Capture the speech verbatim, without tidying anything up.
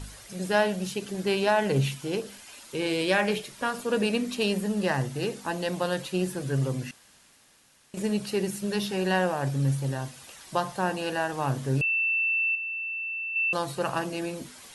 Güzel bir şekilde yerleşti. Ee, yerleştikten sonra benim çeyizim geldi. Annem bana çeyiz hazırlamış. Çeyizin içerisinde şeyler vardı mesela. Battaniyeler vardı. Ondan sonra annemin